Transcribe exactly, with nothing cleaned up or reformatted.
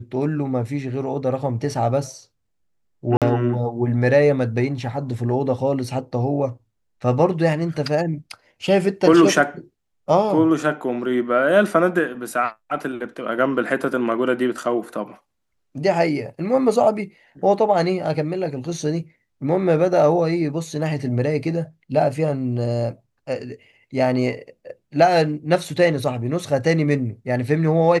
تقول له ما فيش غير اوضه رقم تسعة بس، و... امم. و... والمرايه ما تبينش حد في الاوضه خالص حتى هو. فبرضه يعني انت فاهم، شايف انت كله شايف. شك. اه. كله شك ومريبة، هي الفنادق بساعات اللي بتبقى جنب الحتت المأجورة دي بتخوف طبعا. دي حقيقه. المهم يا صاحبي، هو طبعا ايه، اكمل لك القصه دي. المهم بدأ هو ايه يبص ناحيه المرايه كده، لقى فيها ان آه، يعني لقى نفسه تاني صاحبي، نسخه تاني منه يعني، فهمني، هو